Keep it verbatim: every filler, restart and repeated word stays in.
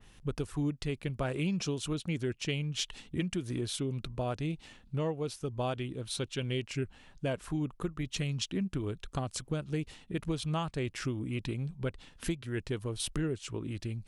But the food taken by angels was neither changed into the assumed body, nor was the body of such a nature that food could be changed into it. Consequently, it was not a true eating, but figurative of spiritual eating.